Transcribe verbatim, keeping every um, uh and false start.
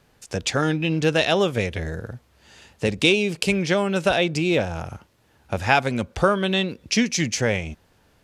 that turned into the elevator, that gave King Jonah the idea of having a permanent choo-choo train